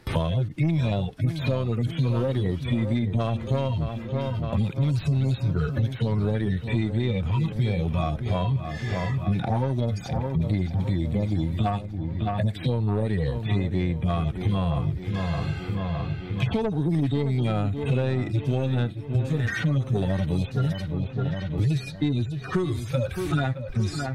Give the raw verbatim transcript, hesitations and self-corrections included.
Five, email X Zone at X Zone Radio T V dot com. And instant messenger X Zone Radio T V at hotmail dot com. And our website w w w dot X Zone Radio T V dot com. The show that we're going to be doing uh, today is one that is going to shock a lot of listeners. This is Truth, Fact, and